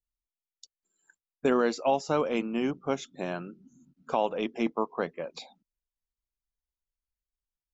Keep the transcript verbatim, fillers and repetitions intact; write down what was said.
There is also a new pushpin called a Paper Cricket.